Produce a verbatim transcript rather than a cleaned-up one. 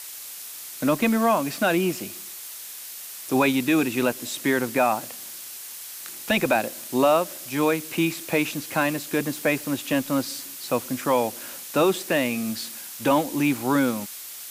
And don't get me wrong, it's not easy. The way you do it is you let the Spirit of God. Think about it. Love, joy, peace, patience, kindness, goodness, faithfulness, gentleness, self-control. Those things don't leave room